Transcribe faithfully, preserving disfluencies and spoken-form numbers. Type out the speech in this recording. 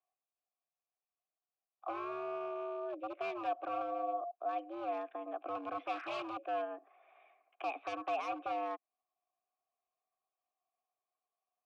Oh, jadi kayak nggak perlu lagi ya, kayak nggak perlu berusaha gitu, kayak santai aja.